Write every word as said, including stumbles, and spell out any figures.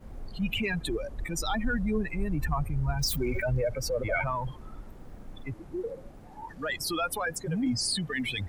he can't do it. Because I heard you and Andy talking last week on the episode about yeah. how it's good. Right, so that's why it's going to be super interesting.